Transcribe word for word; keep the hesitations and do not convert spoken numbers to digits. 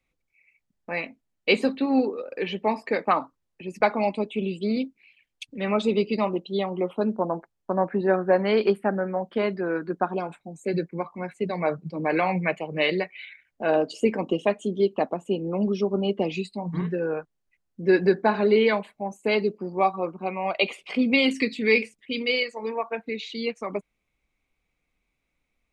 Ouais. Et surtout, je pense que, enfin, je sais pas comment toi tu le vis, mais moi j'ai vécu dans des pays anglophones pendant, pendant plusieurs années et ça me manquait de, de parler en français, de pouvoir converser dans ma, dans ma langue maternelle. Euh, tu sais, quand tu es fatigué, que tu as passé une longue journée, tu as juste envie Hmm. de, de, de parler en français, de pouvoir euh, vraiment exprimer ce que tu veux exprimer sans devoir réfléchir, sans